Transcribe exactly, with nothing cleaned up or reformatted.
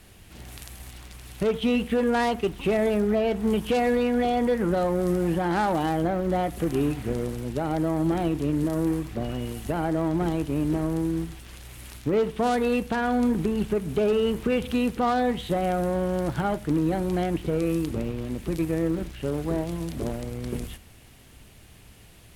Her cheeks were like a cherry red, and a cherry red as a rose. How I love that pretty girl. God Almighty knows, boy, God Almighty knows. With forty pound beef a day, whiskey for sale, how can a young man stay away when a pretty girl looks so well, boys?